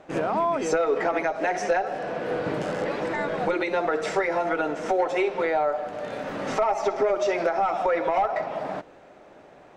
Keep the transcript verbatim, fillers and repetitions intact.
Oh, yeah. So coming up next then will be number three hundred forty. We are fast approaching the halfway mark.